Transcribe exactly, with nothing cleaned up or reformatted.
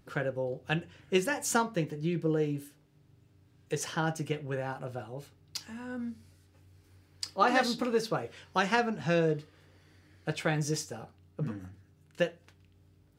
credible. And is that something that you believe is hard to get without a Valve? Um, I yes. haven't, put it this way, I haven't heard a transistor mm. that